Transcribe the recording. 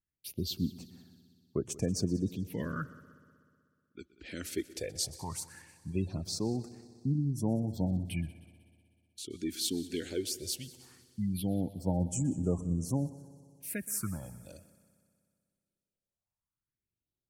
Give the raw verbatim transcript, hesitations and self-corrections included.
this week. Which tense are we looking for? The perfect tense, of course. They have sold. Ils ont vendu. So they've sold their house this week. Ils ont vendu leur maison cette semaine.